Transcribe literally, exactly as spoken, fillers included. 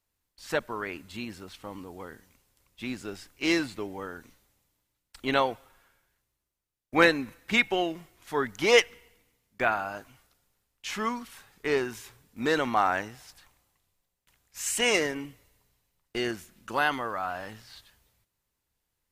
separate Jesus from the Word. Jesus is the Word. You know, when people forget God, truth is minimized, sin is glamorized,